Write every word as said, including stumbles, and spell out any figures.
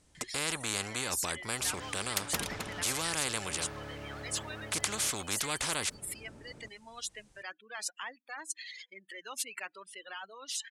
Airbnb apartment सोडटना जिवार आयलें म्हज्या. कितलो सोबीत वाठार. Siempre tenemos temperaturas altas, entre doce y catorce grados.